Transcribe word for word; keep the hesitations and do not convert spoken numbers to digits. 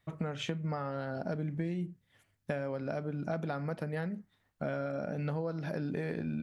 بارتنرشيب مع ابل باي، ولا ابل ابل عامه يعني، آه، ان هو